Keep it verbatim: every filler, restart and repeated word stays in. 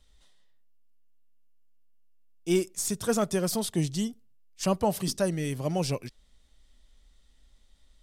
Et c'est très intéressant ce que je dis. Je suis un peu en freestyle, mais vraiment, je,